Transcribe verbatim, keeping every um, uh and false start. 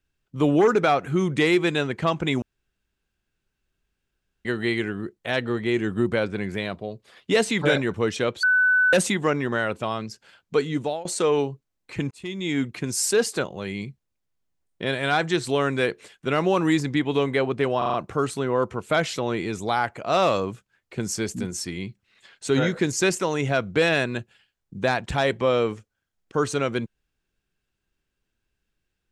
the word about who David and the company aggregator, aggregator group as an example. Yes, you've right. done your push-ups. Yes, you've run your marathons, but you've also continued consistently. And, and I've just learned that the number one reason people don't get what they want personally or professionally is lack of consistency. So right. you consistently have been that type of person of